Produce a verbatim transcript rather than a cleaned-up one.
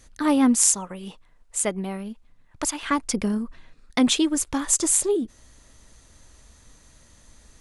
"I am sorry," said Mary, "but I had to go, and she was fast asleep."